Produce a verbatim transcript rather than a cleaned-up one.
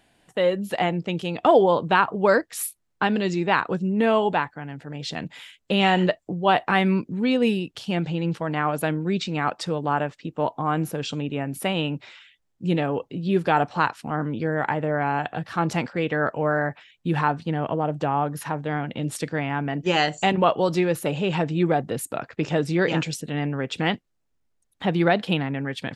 methods and thinking, oh, well, that works. I'm going to do that with no background information. And what I'm really campaigning for now is I'm reaching out to a lot of people on social media and saying, you know, you've got a platform, you're either a, a content creator or you have, you know, a lot of dogs have their own Instagram. And, yes. and what we'll do is say, hey, have you read this book? Because you're yeah. interested in enrichment. Have you read Canine Enrichment